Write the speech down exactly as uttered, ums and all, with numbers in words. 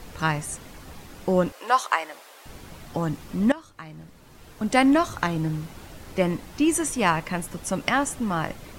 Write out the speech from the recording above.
Preis. Und noch einem. Und noch einem. Und dann noch einem. Denn dieses Jahr kannst du zum ersten Mal